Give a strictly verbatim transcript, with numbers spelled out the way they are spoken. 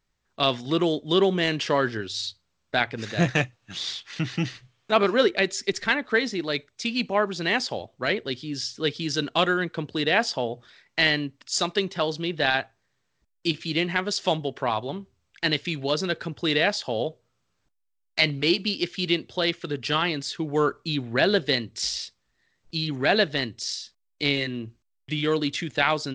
of little little man Chargers back in the day. No, but really, it's it's kind of crazy. Like Tiki Barber's an asshole, right? Like he's like he's an utter and complete asshole. And something tells me that if he didn't have his fumble problem, and if he wasn't a complete asshole, and maybe if he didn't play for the Giants, who were irrelevant, irrelevant in the early two thousands,